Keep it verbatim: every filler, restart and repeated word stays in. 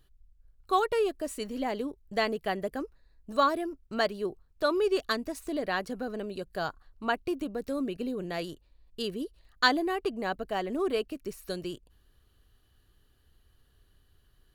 కోట యొక్క శిథిలాలు, దాని కందకం, ద్వారం మరియు తొమ్మిది అంతస్తుల రాజభవనం యొక్క మట్టి దిబ్బతో మిగిలి ఉన్నాయి, ఇవి అలనాటి జ్ఞాపకాలను రేకెత్తిస్తుంది.